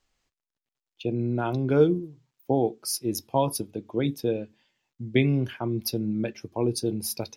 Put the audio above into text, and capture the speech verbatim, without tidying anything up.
Chenango Forks is part of the Greater Binghamton Metropolitan Statistical Area.